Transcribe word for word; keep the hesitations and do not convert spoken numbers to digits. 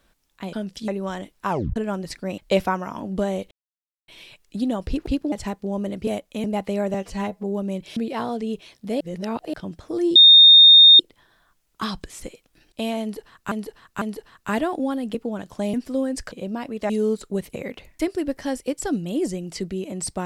I confuse anyone. I'll put it on the screen if I'm wrong. But, you know, pe- people that type of woman and get in that they are that type of woman. In reality, they, they're a complete opposite. And, and, and I don't want to give people want to claim influence. It might be that used with aired simply because it's amazing to be inspired.